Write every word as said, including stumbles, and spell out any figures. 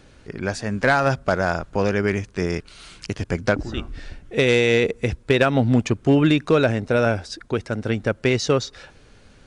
las entradas para poder ver este, este espectáculo? Sí. Eh, esperamos mucho público, las entradas cuestan treinta pesos.